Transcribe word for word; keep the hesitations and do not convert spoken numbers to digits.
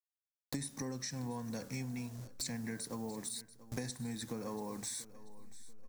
This production won the Evening Standard Awards Best Musical Awards.